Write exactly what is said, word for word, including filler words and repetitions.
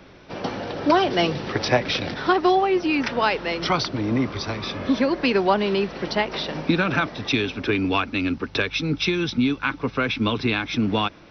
Whitening? Protection. I've always used whitening. Trust me, you need protection. You'll be the one who needs protection. You don't have to choose between whitening and protection. Choose new Aquafresh Multi-Action White.